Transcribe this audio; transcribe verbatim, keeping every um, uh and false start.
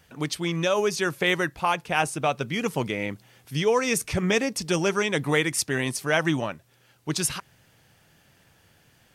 which we know is your favorite podcast about the beautiful game, Vuori is committed to delivering a great experience for everyone, which is